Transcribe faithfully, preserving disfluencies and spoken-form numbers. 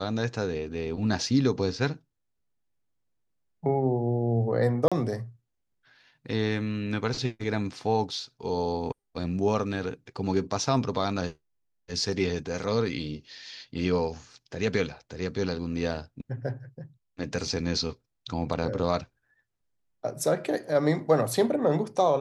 propaganda esta de, de un asilo, ¿puede ser? Uh, ¿en dónde? Eh, me parece que era en Fox o, o en Warner, como que pasaban propaganda de, de series de terror y, y digo, estaría piola, estaría piola algún día meterse en eso, como para probar. Ah, ¿sabes qué? A mí, bueno, siempre me han gustado